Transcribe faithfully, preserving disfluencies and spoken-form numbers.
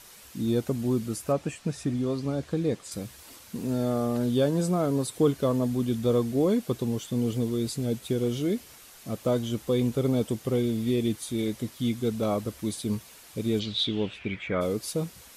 И это будет достаточно серьезная коллекция. Я не знаю, насколько она будет дорогой, потому что нужно выяснять тиражи, а также по интернету проверить, какие года, допустим, реже всего встречаются.